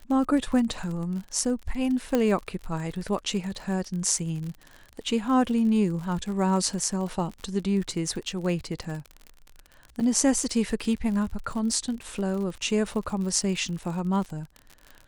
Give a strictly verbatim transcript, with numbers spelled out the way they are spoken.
Margaret went home, so painfully occupied with what she had heard and seen that she hardly knew how to rouse herself up to the duties which awaited her. The necessity for keeping up a constant flow of cheerful conversation for her mother,